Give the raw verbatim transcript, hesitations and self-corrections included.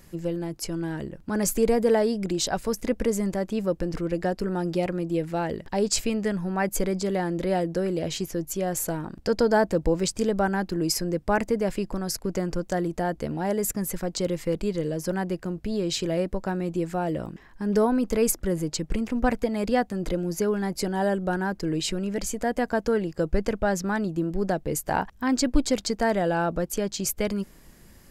nivel național. Mănăstirea de la Igriș a fost reprezentativă pentru regatul maghiar medieval, aici fiind înhumați regele Andrei al doilea și soția sa. Totodată, poveștile Banatului sunt departe de a fi cunoscute în totalitate, mai ales când se face referire la zona de câmpie și la epoca medievală. În două mii treisprezece, printr-un parteneriat între Muzeul Național al Banatului și Universitatea Catolică Peter Pazmani din Budapesta, a început cercetarea la Abația Cisternică